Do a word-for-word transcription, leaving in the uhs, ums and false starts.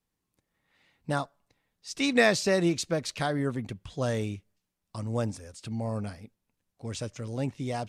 Now, Steve Nash said he expects Kyrie Irving to play on Wednesday. That's tomorrow night. Of course, after a lengthy absence